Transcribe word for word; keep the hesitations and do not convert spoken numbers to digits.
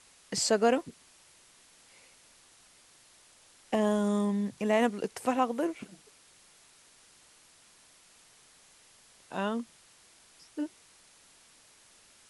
الشجرة. أم... العنب، التفاح الأخضر. اه.